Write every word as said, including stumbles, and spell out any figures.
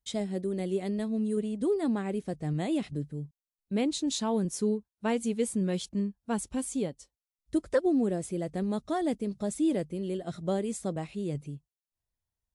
شاهدون لأنهم يريدون معرفة ما يحدث. Menschen schauen zu, weil sie wissen möchten, was passiert. تكتب مراسلة مقالة قصيرة للأخبار الصباحية.